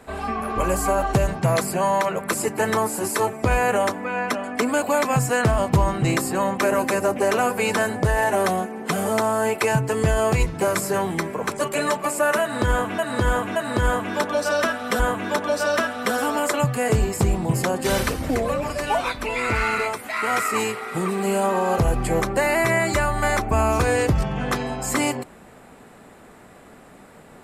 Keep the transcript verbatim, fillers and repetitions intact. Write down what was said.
¿Cuál es esa tentación? Lo que hiciste no se supera. Dime cuál va a ser la condición, pero quédate la vida entera. Ay, quédate en mi habitación. Prometo que no pasará nada, nada, nada. No pasará nada, no pasará nada más lo que hicimos ayer. Que fue el de la locura. Y así, un día borracho te llamé pa' ver si